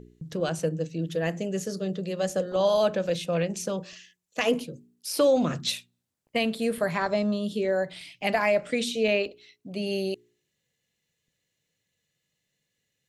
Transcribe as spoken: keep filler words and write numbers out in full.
to us in the future. I think this is going to give us a lot of assurance. So thank you so much. Thank you for having me here. And I appreciate the